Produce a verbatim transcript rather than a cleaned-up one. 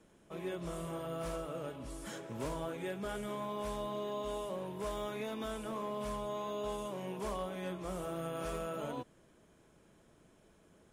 وای من وای منو وای منو وای من